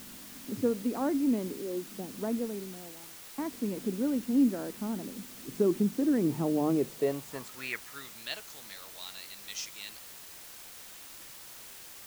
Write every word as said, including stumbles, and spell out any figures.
So the argument is that regulating marijuana, taxing it, could really change our economy. So considering how long it's been since we approved medical marijuana in Michigan,